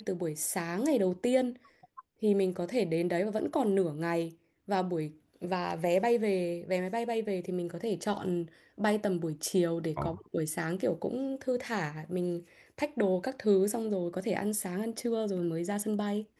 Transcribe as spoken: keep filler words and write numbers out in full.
từ buổi sáng ngày đầu tiên thì mình có thể đến đấy và vẫn còn nửa ngày, và buổi và vé bay về vé máy bay bay về thì mình có thể chọn bay tầm buổi chiều để có một buổi sáng kiểu cũng thư thả, mình thách đồ các thứ xong rồi có thể ăn sáng ăn trưa rồi mới ra sân bay.